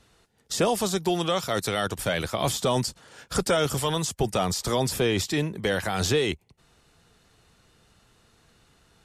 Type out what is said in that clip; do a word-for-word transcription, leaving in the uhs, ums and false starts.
Zelf was ik donderdag, uiteraard op veilige afstand, getuige van een spontaan strandfeest in Bergen aan Zee.